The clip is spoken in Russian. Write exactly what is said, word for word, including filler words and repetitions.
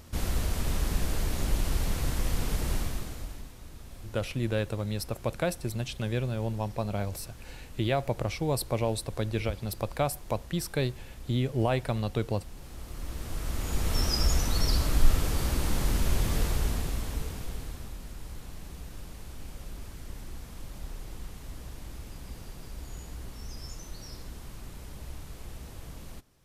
Дошли до этого места в подкасте, значит, наверное, он вам понравился. И я попрошу вас, пожалуйста, поддержать наш подкаст подпиской и лайком на той платформе.